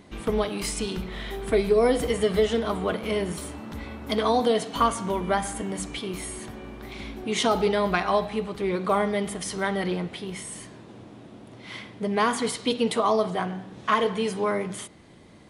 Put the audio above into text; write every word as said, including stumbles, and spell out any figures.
from what you see, for yours is the vision of what is, and all that is possible rests in this peace. You shall be known by all people through your garments of serenity and peace. The Master, speaking to all of them, added these words: